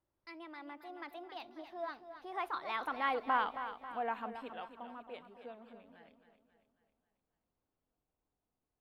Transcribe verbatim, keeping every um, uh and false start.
อันเนี้ยมันมาจิ้มมาจิ้มเปลี่ยนที่เครื่องพี่เคยสอนแล้วจำได้หรือเปล่าเวลาทำผิดแล้วต้องมาเปลี่ยนที่เครื่องต้องทำยังไง